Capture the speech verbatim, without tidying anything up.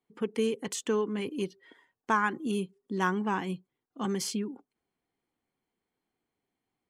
på det at stå med et barn i langvarig og massiv